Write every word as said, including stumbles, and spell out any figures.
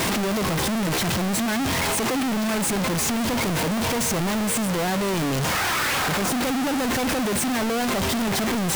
Estudio de Joaquín El Chapo Guzmán se confirmó al cien por ciento con peritos y análisis de A D N. El principal líder del cártel de Sinaloa, Joaquín El Chapo Guzmán,